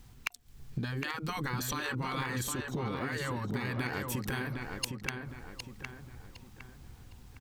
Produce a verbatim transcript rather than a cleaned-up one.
Ɖevia do gasɔ yibɔ le yi suku eye wòdae ɖe ati te.